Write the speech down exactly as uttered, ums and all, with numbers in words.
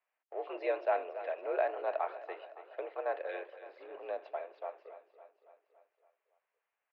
Rufen Sie uns an unter null achtzig, fünfhundertelf, siebenhundertzweiundzwanzig.